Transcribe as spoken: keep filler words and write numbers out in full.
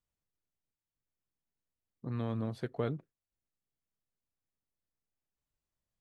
No, no sé cuál.